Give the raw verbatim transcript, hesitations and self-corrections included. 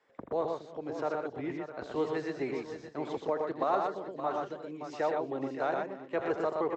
Após começar a cobrir as suas residências. É um suporte básico, uma ajuda inicial humanitária que é prestado por